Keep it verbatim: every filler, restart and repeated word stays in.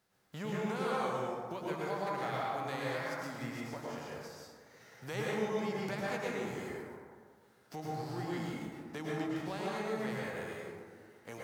You'll know what they're talking about when they ask you these questions. They will be beckoning you for greed. They will be playing your vanity.